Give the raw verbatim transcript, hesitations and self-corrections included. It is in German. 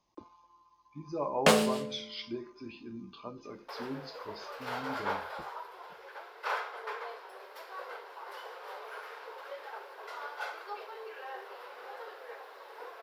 Dieser Aufwand schlägt sich in Transaktionskosten nieder.